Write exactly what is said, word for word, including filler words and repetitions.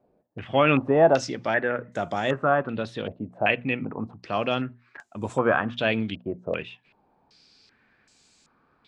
Wir freuen uns sehr, dass ihr beide dabei seid und dass ihr euch die Zeit nehmt, mit uns zu plaudern. Aber bevor wir einsteigen, wie geht's euch?